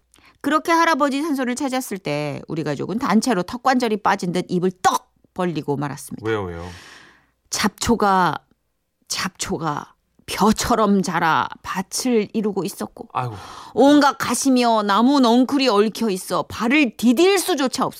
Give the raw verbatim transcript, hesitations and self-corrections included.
그렇게 할아버지 산소를 찾았을 때 우리 가족은 단체로 턱관절이 빠진 듯 입을 떡 벌리고 말았습니다. 왜요, 왜요? 잡초가 잡초가 벼처럼 자라 밭을 이루고 있었고 아이고. 온갖 가시며 나무 넝쿨이 얽혀 있어 발을 디딜 수조차 없었다.